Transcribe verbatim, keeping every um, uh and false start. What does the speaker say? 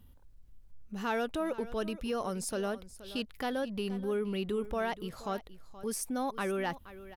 ভাৰতৰ উপদ্বীপীয় অঞ্চলত শীতকালত দিনবোৰ মৃদুৰ পৰা ঈষৎ উষ্ণ আৰু ৰাতি